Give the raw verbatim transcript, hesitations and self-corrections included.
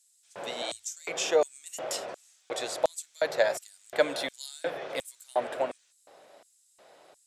the Trade Show Minute, which is sponsored by Tascam. Coming to you live, InfoComm twenty.